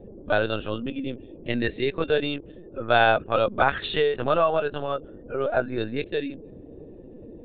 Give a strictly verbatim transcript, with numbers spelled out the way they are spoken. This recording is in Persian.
برای دانش آموز میگیریم، هندسه یک رو داریم و حالا بخش احتمال آمار احتمال رو از ریاضی یک داریم.